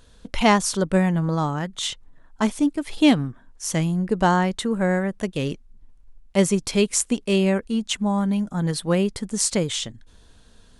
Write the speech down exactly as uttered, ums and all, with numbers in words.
Past Laburnum Lodge, I think of him saying goodbye to her at the gate as he takes the air each morning on his way to the station.